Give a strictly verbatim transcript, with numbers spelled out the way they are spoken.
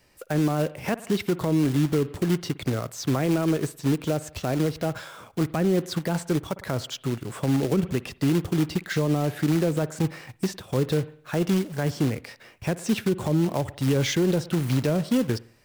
Einmal herzlich willkommen, liebe Politik-Nerds. Mein Name ist Niklas Kleinwächter und bei mir zu Gast im Podcast-Studio vom Rundblick, dem Politikjournal für Niedersachsen, ist heute Heidi Reichinek. Herzlich willkommen auch dir. Schön, dass du wieder hier bist.